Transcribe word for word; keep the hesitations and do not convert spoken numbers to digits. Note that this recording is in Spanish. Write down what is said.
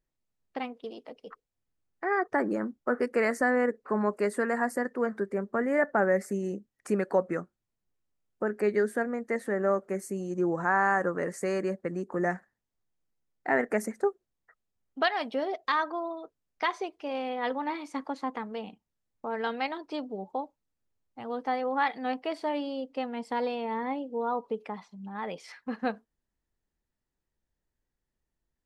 tranquilito aquí. Ah, está bien, porque quería saber cómo que sueles hacer tú en tu tiempo libre para ver si, si me copio. Porque yo usualmente suelo que si dibujar o ver series, películas. A ver, ¿qué haces tú? Bueno, yo hago casi que algunas de esas cosas también. Por lo menos dibujo. Me gusta dibujar. No es que soy que me sale, ay, wow, Picasso, nada de eso.